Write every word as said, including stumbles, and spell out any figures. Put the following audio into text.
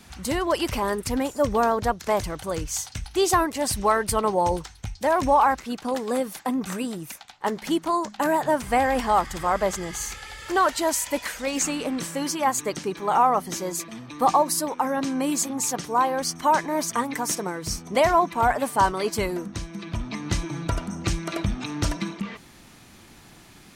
Do what you can to make the world a better place. These aren't just words on a wall. They're what our people live and breathe. And people are at the very heart of our business. Not just the crazy, enthusiastic people at our offices, but also our amazing suppliers, partners and customers. They're all part of the family too.